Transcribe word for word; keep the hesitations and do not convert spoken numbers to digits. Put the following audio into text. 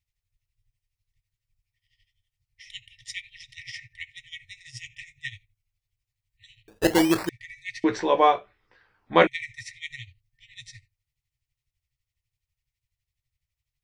Это если вот слова Маргариты Симонян, помните?